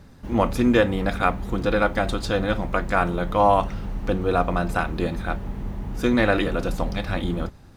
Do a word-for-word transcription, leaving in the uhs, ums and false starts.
หมดสิ้นเดือนนี้นะครับคุณจะได้รับการชดเชยในเรื่องของประกันแล้วก็เป็นเวลาประมาณสามเดือนครับซึ่งในรายละเอียดเราจะส่งให้ทางอีเมล